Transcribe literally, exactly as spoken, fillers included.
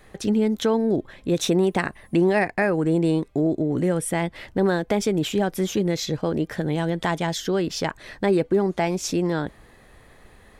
今天中午也请你打零二二五零零五五六三。那么但是你需要资讯的时候，你可能要跟大家说一下，那也不用担心呢。